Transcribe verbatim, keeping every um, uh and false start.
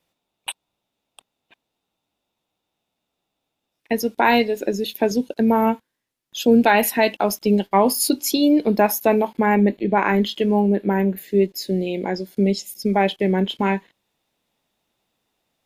Also beides. Also ich versuche immer schon Weisheit aus Dingen rauszuziehen und das dann nochmal mit Übereinstimmung mit meinem Gefühl zu nehmen. Also für mich ist zum Beispiel manchmal